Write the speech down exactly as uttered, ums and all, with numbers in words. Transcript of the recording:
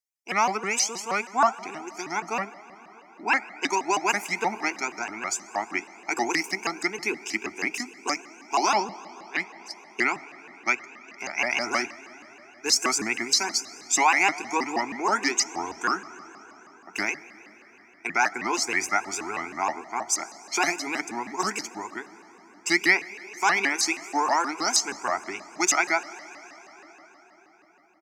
And all the races like what and everything I'm going. What? I go, well, what if you don't rent out that investment property? I go, what do you think I'm gonna do? Keep it thank you? Like, hello? Right? You know? Like, and, and, like, this doesn't make any sense. So I have to go to a mortgage broker, okay? And back in those days, that was a really novel concept. So I had to go to a mortgage broker to get financing for our investment property, which I got